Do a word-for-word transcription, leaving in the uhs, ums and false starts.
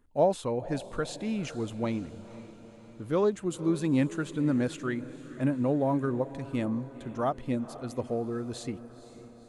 Also, his prestige was waning. The village was losing interest in the mystery, and it no longer looked to him to drop hints as the holder of the secret.